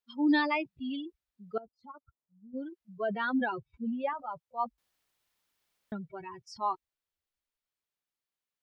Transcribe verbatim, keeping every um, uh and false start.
पाहुनालाई तिल, गच्छक, गुर, बदाम र फुलिया वा पप परम्परा छ।